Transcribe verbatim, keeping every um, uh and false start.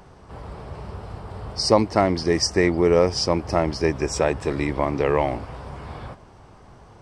Sometimes they stay with us, sometimes they decide to leave on their own.